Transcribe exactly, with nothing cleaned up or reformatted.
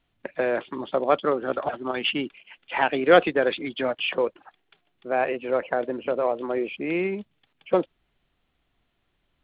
مسابقات رویداد آزمایشی تغییراتی درش ایجاد شد و اجرا کرده می شد آزمایشی، چون